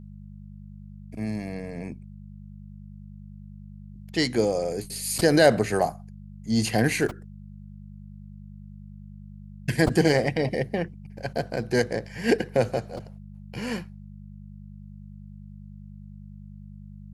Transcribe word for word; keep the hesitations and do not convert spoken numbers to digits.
嗯，这个现在不是了，以前是。对对。